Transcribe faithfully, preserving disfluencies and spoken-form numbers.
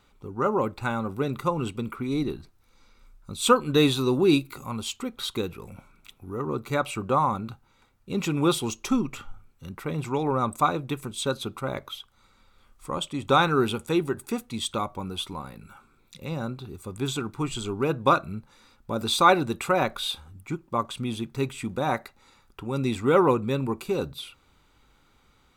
The railroad town of Rincon has been created. On certain days of the week, on a strict schedule, railroad caps are donned, engine whistles toot, and trains roll around five different sets of tracks. Frosty's Diner is a favorite fifties stop on this line. And if a visitor pushes a red button by the side of the tracks, jukebox music takes you back to when these railroad men were kids.